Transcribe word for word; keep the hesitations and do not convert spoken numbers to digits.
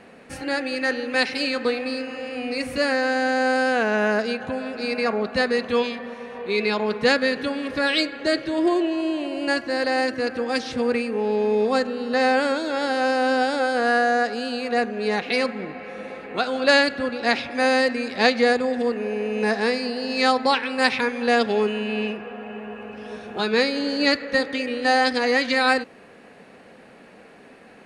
من المحيض من نسائكم إن ارتبتم إن ارتبتم فعدتهن ثلاثة أشهر واللائي لم يحضن وأولاة الأحمال أجلهن أن يضعن حملهن ومن يتق الله يجعل